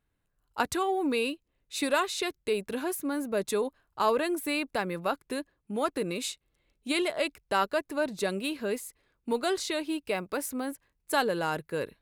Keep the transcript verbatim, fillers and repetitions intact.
اٹھووُہ مئی شُراہ شیتھ تیتٕرہ ہَس منٛز بچوو اورنگ زیب تمہِ وقتہٕ موتہٕ نِش ییٚلہِ أکۍ طاقتور جنگی حٔسۍ مغل شٲہی کیمپس منٛز ژلہٕ لار کٔر۔